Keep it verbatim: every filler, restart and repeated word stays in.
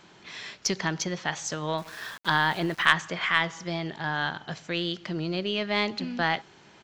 to come to the festival. Uh, in the past, it has been a, a free community event, mm-hmm. but